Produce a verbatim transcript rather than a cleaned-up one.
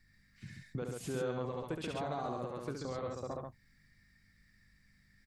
بس ما ظبطتش معانا على تفاصيل صغيره الصراحه.